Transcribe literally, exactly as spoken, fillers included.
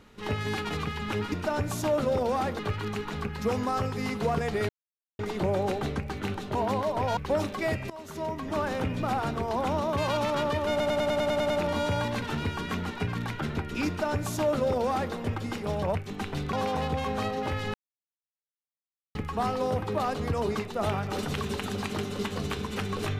Y tan solo hay, yo maldigo al enemigo, oh, porque todos somos hermanos. Y tan solo hay un Dios, oh, para los payos y los gitanos.